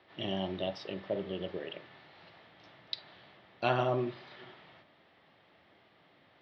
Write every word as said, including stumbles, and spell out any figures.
and that's incredibly liberating. Um,